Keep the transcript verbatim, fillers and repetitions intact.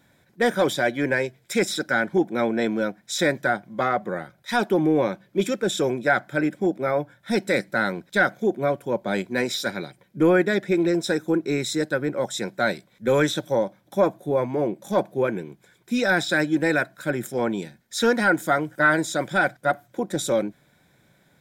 ได้เข้าสายอยู่ในเทศกาลรูปเงาในเมืองซานตาบาร์บราท้าวตัวมัวมีจุดประสงค์อยากผลิตรูปเงาให้แตกต่างจากรูปเงาทั่วไปในสหรัฐโดยได้เพ่งเล็งใส่คนเอเชียตะวันออกเฉียงใต้โดยเฉพาะครอบครัวม่งครอบครัวหนึ่งที่อาศัยอยู่ในรัฐแคลิฟอร์เนียเชิญท่านฟังการสัมภาษณ์กับพุทธสอน